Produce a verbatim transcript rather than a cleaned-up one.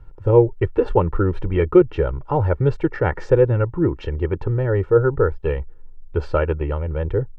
Though, if this one proves to be a good gem, I'll have Mister Track set it in a brooch and give it to Mary for her birthday, decided the young inventor.